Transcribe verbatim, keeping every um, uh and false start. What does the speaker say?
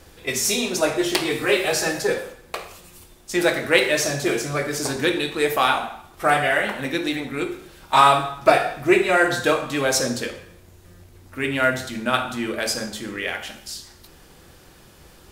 It seems like this should be a great S N two. Seems like a great S N two. It seems like this is a good nucleophile primary and a good leaving group. Um, but Grignards don't do S N two. Grignards do not do S N two reactions.